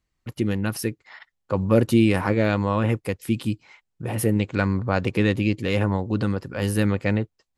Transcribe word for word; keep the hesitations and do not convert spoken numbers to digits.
كبرتي من نفسك، كبرتي حاجة مواهب كانت فيكي، بحيث انك لما بعد كده تيجي تلاقيها موجودة ما تبقاش زي ما كانت.